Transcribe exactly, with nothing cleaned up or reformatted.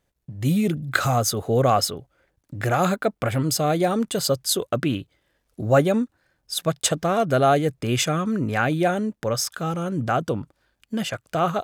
दीर्घासु होरासु ग्राहकप्रशंसायां च सत्सु अपि वयं स्वच्छतादलाय तेषां न्याय्यान् पुरस्कारान् दातुं न शक्ताः।